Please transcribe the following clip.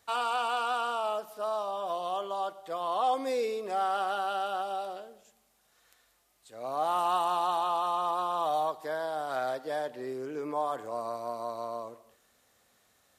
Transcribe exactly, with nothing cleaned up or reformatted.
Salat Domines, csak egyedül maradt.